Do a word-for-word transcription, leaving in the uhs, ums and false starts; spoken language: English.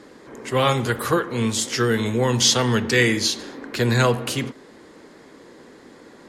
Drawing the curtains during warm summer days can help keep